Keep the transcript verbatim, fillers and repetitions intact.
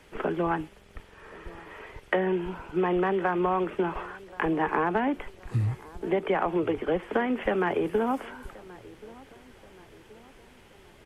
verloren. Ähm, mein Mann war morgens noch an der Arbeit. Mhm. Wird ja auch ein Begriff sein, Firma Edelhoff.